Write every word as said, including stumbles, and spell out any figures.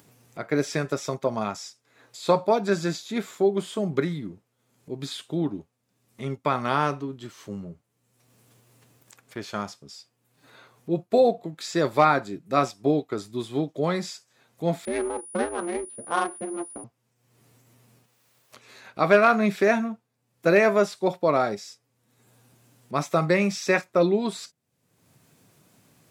acrescenta São Tomás, só pode existir fogo sombrio, obscuro, empanado de fumo. Fecha aspas. O pouco que se evade das bocas dos vulcões confirma plenamente a afirmação. Haverá no inferno trevas corporais, mas também certa luz